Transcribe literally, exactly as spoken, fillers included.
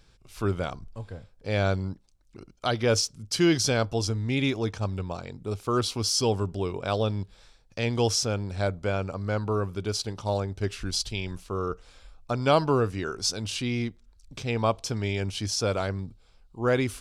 for them. Okay. And I guess two examples immediately come to mind. The first was Silver Blue. Ellen Engelson had been a member of the Distant Calling Pictures team for a number of years, and she came up to me and she said, I'm ready